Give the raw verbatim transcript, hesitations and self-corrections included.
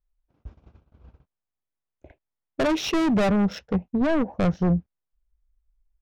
Прощай, дорожка, я ухожу.